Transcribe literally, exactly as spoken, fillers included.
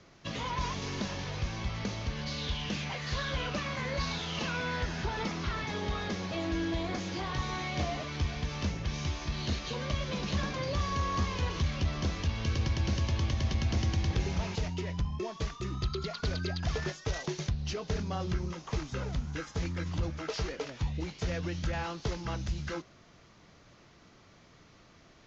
Jump in my Luna Cruiser, let's take a global trip. We tear it down from Montego